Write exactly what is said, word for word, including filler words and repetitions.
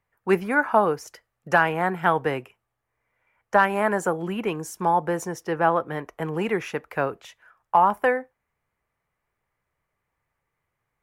with your host, Diane Helbig. Diane is a leading small business development and leadership coach, author,